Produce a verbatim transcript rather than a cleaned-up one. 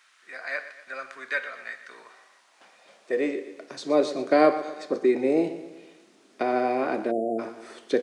Ya, ayat dalam fluida dalamnya itu. Jadi semua harus lengkap seperti ini. Uh, ada